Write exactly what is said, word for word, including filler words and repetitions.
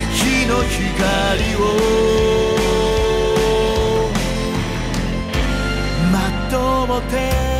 日の光をまとって